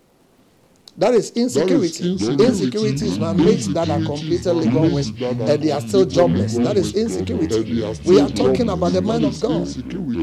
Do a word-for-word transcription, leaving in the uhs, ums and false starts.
That is insecurity. That is insecurity. Insecurity is my mates that are completed living with and they are still jobless. That is insecurity. We are talking about the man of God.